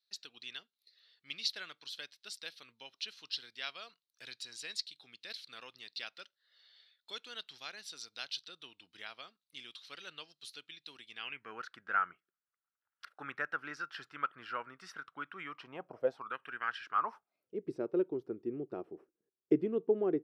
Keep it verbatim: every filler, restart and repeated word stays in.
година министъра на просветата Стефан Бобчев учредява рецензентски комитет в Народния театър, който е натоварен със задачата да одобрява или отхвърля ново постъпилите оригинални български драми. В комитета влизат шестима книжовници, сред които и учения професор доктор Иван Шишманов и писателя Константин Мутафов. Един от по-младите